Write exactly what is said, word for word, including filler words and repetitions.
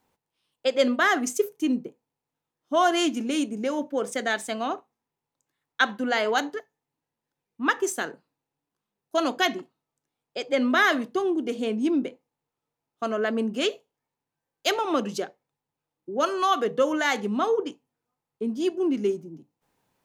eɗen mbawi siftinde hooreji leydi Léopold Sédar Senghor, Abdoulaye Wade, Macky Sall. Kono kadi eɗen mbawi tongude hen yimɓe hono Lamine Gueye e Mamadou Dia wonnoɓe dowlaji mawɗi e jiibundi leydi ndi.